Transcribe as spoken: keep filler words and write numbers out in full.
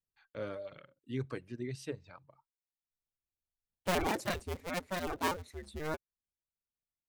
呃，一个本质的一个现象吧。对，而且其实是有当时其实